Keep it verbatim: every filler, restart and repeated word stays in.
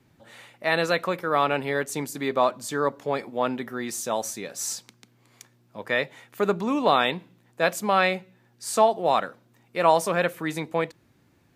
And as I click around on here, it seems to be about zero point one degrees Celsius. Okay, for the blue line, that's my salt water. It also had a freezing point